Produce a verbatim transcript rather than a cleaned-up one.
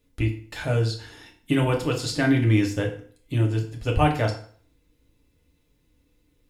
because, you know, what's, what's astounding to me is that, you know, the, the podcast